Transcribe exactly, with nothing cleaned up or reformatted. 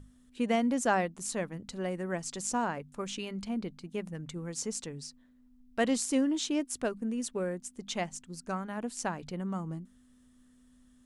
She then desired the servant to lay the rest aside, for she intended to give them to her sisters. But as soon as she had spoken these words, the chest was gone out of sight in a moment.